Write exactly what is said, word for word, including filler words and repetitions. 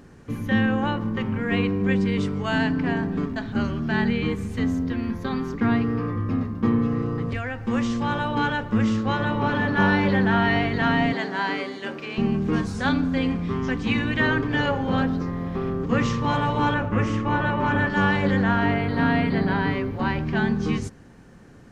So of the great British worker, the whole valley system's on strike. And you're a bush walla walla, bush walla walla, lie la lie, lie la lie, looking for something, but you don't know what. Bush walla walla, bush walla walla, lie la lie, lie la lie, why can't you